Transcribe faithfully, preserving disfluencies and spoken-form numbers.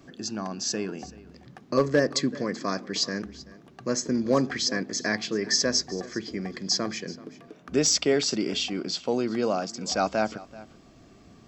is non-saline. Of that two point five percent, less than one percent is actually accessible for human consumption. This scarcity issue is fully realized in South Africa.